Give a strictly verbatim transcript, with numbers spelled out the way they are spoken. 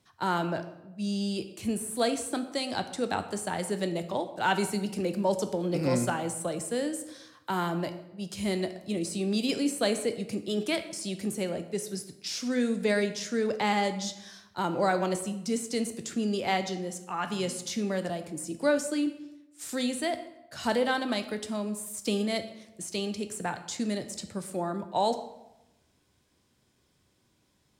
Um, we can slice something up to about the size of a nickel, but obviously we can make multiple nickel-sized mm-hmm. slices. Um, we can, you know, so you immediately slice it, you can ink it, so you can say like, this was the true, very true edge, um, or I want to see distance between the edge and this obvious tumor that I can see grossly. Freeze it, cut it on a microtome, stain it. The stain takes about two minutes to perform. All